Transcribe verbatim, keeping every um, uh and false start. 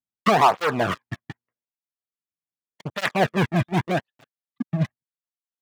不好混啊